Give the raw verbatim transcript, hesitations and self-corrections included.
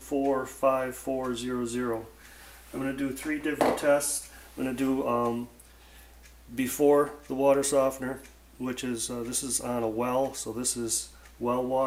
four five four zero zero. I'm going to do three different tests. I'm going to do um, before the water softener, which is uh, this is on a well, so this is well water.